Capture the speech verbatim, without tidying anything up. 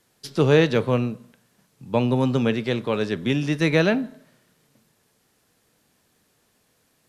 সুস্থ হয়ে যখন বঙ্গবন্ধু মেডিকেল কলেজে বিল দিতে গেলেন,